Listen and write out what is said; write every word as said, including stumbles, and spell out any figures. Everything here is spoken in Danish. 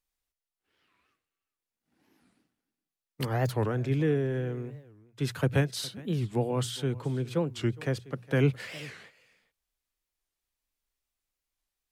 Nej, jeg tror, der er en lille øh, diskrepans i vores øh, kommunikation til Kasper Dahl.